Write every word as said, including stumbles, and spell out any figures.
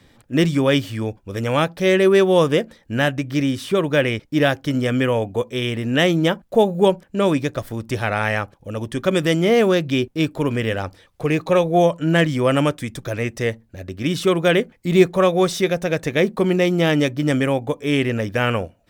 nĩ riũa ihiũ mũthenya wa kerĩ wĩ wothe na digiri cia ũrugarĩ irakinyia mĩrongo ĩrĩ na inya, koguo no wĩige kabuti haraya. Ona gũtuĩka mĩthenya ĩyo ĩngĩ ĩkũrũmĩrĩra kũrĩkoragwo na riũa na matu itukanĩte na digiri cia ũrugarĩ irĩkoragwo ciĩ gatagatĩ ga ikũmi na inyanya nginya mĩrongo ĩrĩ na ithano.